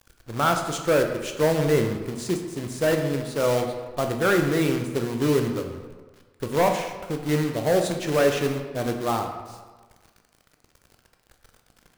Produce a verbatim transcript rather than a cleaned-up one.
The master stroke of strong men consists in saving themselves by the very means that have ruined them. Gavroche took in the whole situation at a glance.